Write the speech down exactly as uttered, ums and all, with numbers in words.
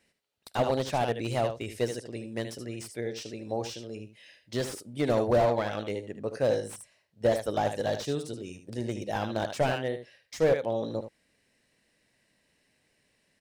I want to try to be healthy physically, mentally, spiritually, emotionally, just, you know, well-rounded, because that's the life that I choose to lead. lead. I'm not trying to trip on no